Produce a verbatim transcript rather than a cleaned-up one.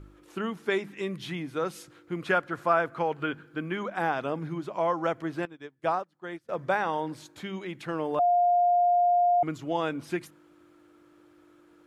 through faith in Jesus, whom chapter five called the, the new Adam, who's our representative, God's grace abounds to eternal life. Romans one, six.